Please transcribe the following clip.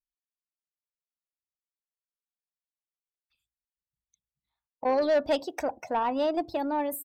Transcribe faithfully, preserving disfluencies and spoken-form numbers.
Olur. Peki kla- klavye ile piyano arası